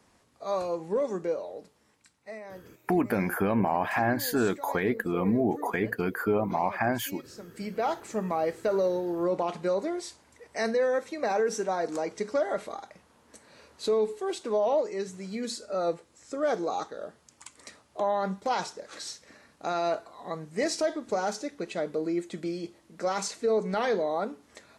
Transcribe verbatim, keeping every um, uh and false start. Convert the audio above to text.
of rover build. 不等壳毛憨是葵格目葵格科毛憨属。Some feedback from my fellow robot builders, and there are a few matters that I'd like to clarify. So first of all is the use of thread locker on plastics. Uh, on this type of plastic, which I believe to be glass-filled nylon,